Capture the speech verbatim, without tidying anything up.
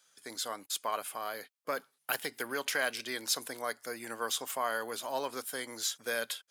things on Spotify. But I think the real tragedy in something like the Universal Fire was all of the things that